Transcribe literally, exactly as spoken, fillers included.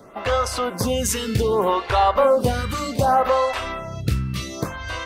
Girls so dizendo, gobble, gobble, gobble.